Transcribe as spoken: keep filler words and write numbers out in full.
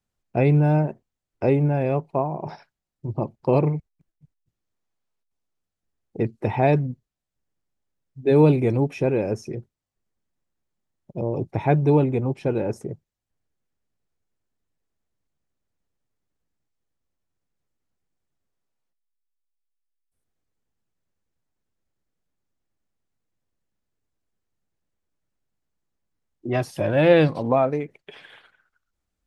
أين أين يقع مقر اتحاد دول جنوب شرق آسيا؟ أو اتحاد دول جنوب شرق آسيا. يا سلام، الله عليك.